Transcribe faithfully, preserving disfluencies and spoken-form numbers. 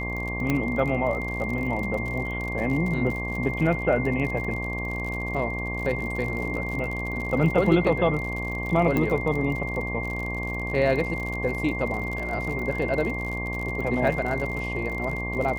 مين قدامه تكسب مين ما قدامهوش، فاهمني؟ بت... بتنسق دنيتك انت. اه فاهم فاهم والله. بس طب انت كليه اثار، اشمعنى كليه اثار اللي انت اخترتها؟ هي جات لي في التنسيق طبعا، يعني انا اصلا كنت داخل ادبي وكنت مش عارف انا عايز اخش، يعني واحد كنت بلعب